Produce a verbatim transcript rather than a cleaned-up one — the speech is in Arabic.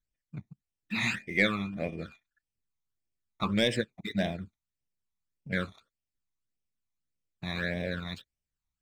جامد الحوار ده. طب ماشي، خلينا يا عم. يلا. آه،